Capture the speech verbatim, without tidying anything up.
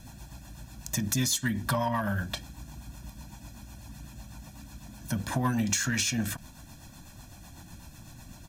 to disregard the poor nutrition.